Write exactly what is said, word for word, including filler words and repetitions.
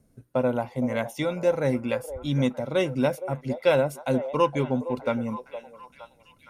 para la generación de reglas y meta-reglas aplicadas al propio comportamiento.